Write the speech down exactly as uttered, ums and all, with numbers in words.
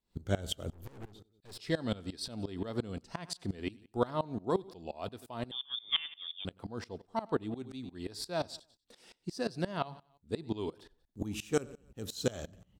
passed by the voters. As chairman of the Assembly Revenue and Tax Committee, Brown wrote the law defining that commercial property would be reassessed. He says now they blew it. We should have said